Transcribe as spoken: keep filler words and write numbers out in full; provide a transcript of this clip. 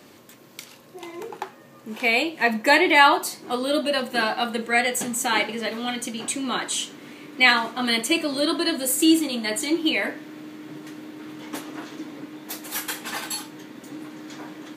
Okay, I've gutted out a little bit of the of the bread that's inside because I don't want it to be too much. Now, I'm going to take a little bit of the seasoning that's in here.